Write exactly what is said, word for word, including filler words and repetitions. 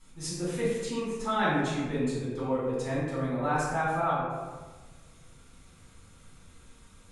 This is the fifteenth time that you've been to the door of the tent during the last half hour.